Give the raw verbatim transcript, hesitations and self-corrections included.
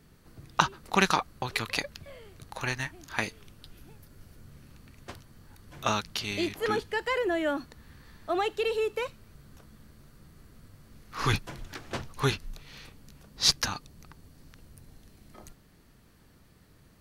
あ、これか。オッケーオッケー。これね。はい。開ける。いつも引っかかるのよ。思いっきり引いて。ほい。ほい。下。